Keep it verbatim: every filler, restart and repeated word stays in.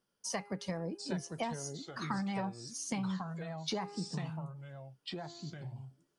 Secretary, Secretary is S. Carnell Singh Jackie Jackie